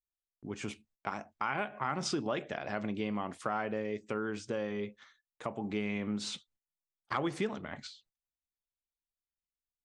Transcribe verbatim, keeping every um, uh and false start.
which was, I, I honestly like that, having a game on Friday, Thursday, couple games. How are we feeling, Max?